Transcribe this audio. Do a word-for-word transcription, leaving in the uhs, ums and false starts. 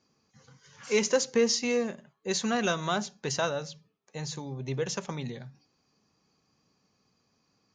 Esta especie es una de las más pesadas en su diversa familia.